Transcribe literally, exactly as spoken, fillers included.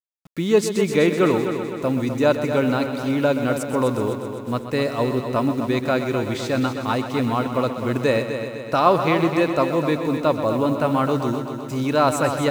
P H D ಗೈಡ್ಗಳು ತಮ್ಮ ವಿದ್ಯಾರ್ಥಿಗಳನ್ನ ಕೀಳಾಗಿ ನಡ್ಸ್ಕೊಳ್ಳೋದು ಮತ್ತೆ ಅವರು ತಮಗ್ ಬೇಕಾಗಿರೋ ವಿಷಯನ ಆಯ್ಕೆ ಮಾಡ್ಕೊಳಕ್ ಬಿಡದೆ ತಾವ್ ಹೇಳಿದ್ದೆ ತಗೋಬೇಕು ಅಂತ ಬಲವಂತ ಮಾಡೋದು ತೀರಾ ಅಸಹ್ಯ.